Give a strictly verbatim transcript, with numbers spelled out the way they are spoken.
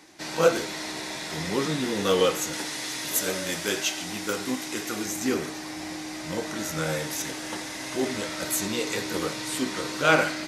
падает, то можно не волноваться. Специальные датчики не дадут этого сделать. Но признаемся, помня о цене этого суперкара,